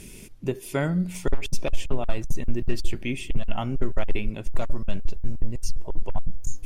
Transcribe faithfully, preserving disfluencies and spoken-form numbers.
The firm first specialized in the distribution and underwriting of government and municipal bonds.